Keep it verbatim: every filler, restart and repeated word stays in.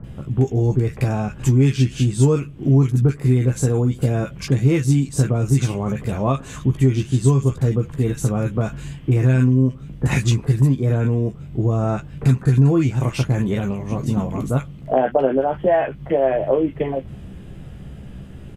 بۆ ئەوە بێت کە توێژێکی زۆر ورد بکرێت لەسەرەوەی کە چکە هێزی سەربازیش ڕەوانەکراوە و توێژێکی زۆر زۆر تایبەت بکرێت سەبارەت بە ئێران و تحجیمکردنی ئێران و و کەمکردنەوەی هەڕەشەکانی ئێران لە ڕۆژهەڵاتی ناوەڕاستدا. بەڵێ لە ڕاستیە کە ئەوەی کە